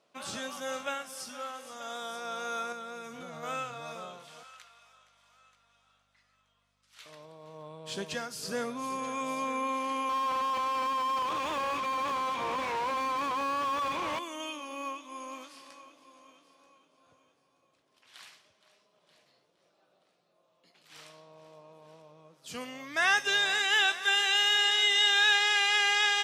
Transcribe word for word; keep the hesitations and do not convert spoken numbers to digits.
چیز شکسته چون مده